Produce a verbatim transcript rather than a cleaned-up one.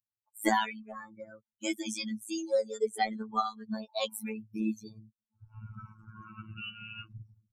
Sorry, Rondo. Guess I should have seen you on the other side of the wall with my X-ray vision.